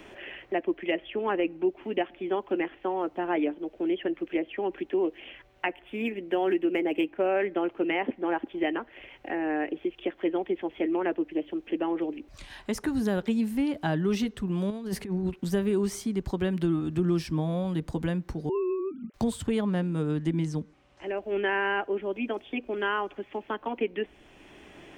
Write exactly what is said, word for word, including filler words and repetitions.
la population avec beaucoup d'artisans, commerçants euh, par ailleurs. Donc on est sur une population plutôt active dans le domaine agricole, dans le commerce, dans l'artisanat. Euh, et c'est ce qui représente essentiellement la population de Plébain aujourd'hui. Est-ce que vous arrivez à loger tout le monde ? Est-ce que vous, vous avez aussi des problèmes de, de logement, des problèmes pour construire même euh, des maisons ? Alors on a aujourd'hui identifié qu'on a entre cent cinquante et deux cents